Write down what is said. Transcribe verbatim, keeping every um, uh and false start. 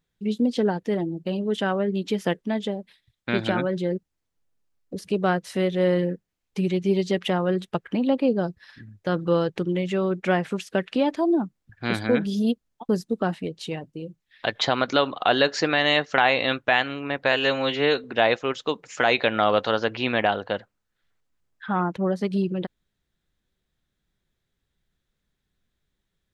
बीच में चलाते रहना, कहीं वो चावल नीचे सट ना जाए, फिर हम्म। चावल जल। उसके बाद फिर धीरे धीरे जब चावल पकने लगेगा, तब अ, तुमने जो ड्राई फ्रूट्स कट किया था ना, हम्म। उसको हम्म। घी, खुशबू काफी अच्छी आती है। अच्छा, मतलब अलग से मैंने फ्राई पैन में पहले मुझे ड्राई फ्रूट्स को फ्राई करना होगा थोड़ा सा घी में डालकर। हाँ, थोड़ा सा घी में